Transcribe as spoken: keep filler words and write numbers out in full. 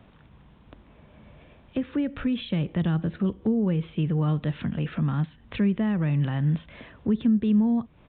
If we appreciate that others will always see the world differently from us through their own lens, we can be more